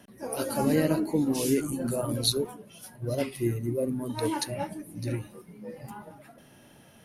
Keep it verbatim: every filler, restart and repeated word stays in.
akaba yarakomoye inganzo ku baraperi barimo Dr Dre